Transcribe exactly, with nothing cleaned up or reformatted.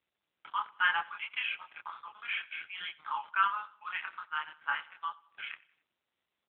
Trotz seiner politisch und ökonomisch schwierigen Aufgabe wurde er von seinen Zeitgenossen geschätzt.